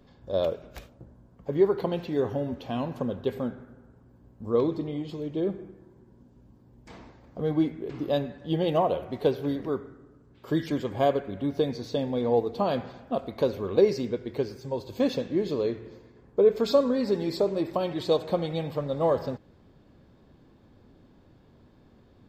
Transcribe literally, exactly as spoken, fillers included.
Uh, have you ever come into your hometown from a different road than you usually do? I mean, we, and you may not have, because we, we're creatures of habit. We do things the same way all the time, not because we're lazy, but because it's the most efficient usually. But if for some reason you suddenly find yourself coming in from the north, and